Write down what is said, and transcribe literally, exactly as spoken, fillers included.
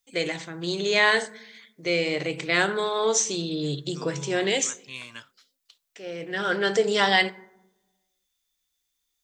de las familias, de reclamos y, y Uh, me cuestiones imagino. que no, no tenía ganas